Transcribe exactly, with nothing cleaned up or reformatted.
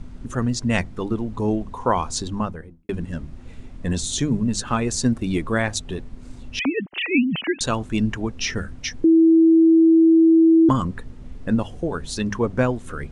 from his neck the little gold cross his mother had given him, and as soon as Hyacinthia grasped it, she had changed herself into a church, monk, and the horse into a belfry.